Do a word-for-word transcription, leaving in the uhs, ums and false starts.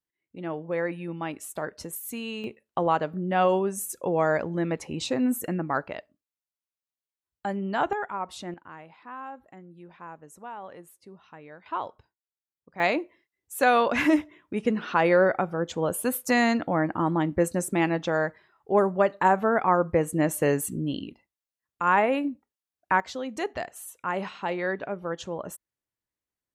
you know, where you might start to see a lot of no's or limitations in the market. Another option I have, and you have as well, is to hire help. Okay, so we can hire a virtual assistant or an online business manager or whatever our businesses need. I actually did this. I hired a virtual assistant.